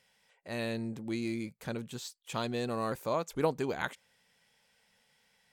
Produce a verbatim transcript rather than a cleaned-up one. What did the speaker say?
and we kind of just chime in on our thoughts. We don't do action.